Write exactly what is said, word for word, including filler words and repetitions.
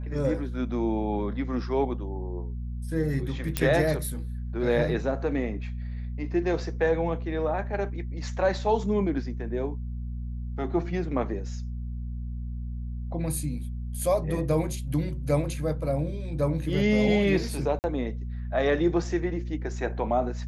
aqueles é. livros do, do livro-jogo do, Sei, do, do Steve Jackson. Jackson. Do, uhum. é, exatamente. Entendeu? Você pega um aquele lá, cara, e extrai só os números, entendeu? Foi o que eu fiz uma vez. Como assim? Só do, é. da, onde, do, da onde que vai para um, da um que vai para outro? Isso, exatamente. Aí ali você verifica se a tomada, se